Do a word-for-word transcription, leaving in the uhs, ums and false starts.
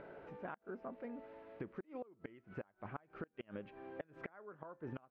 attack or something. So pretty low base attack, but high crit damage, and the Skyward Harp is not